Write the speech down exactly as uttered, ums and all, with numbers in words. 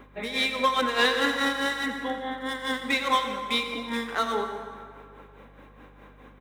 ظننتم بربكم أو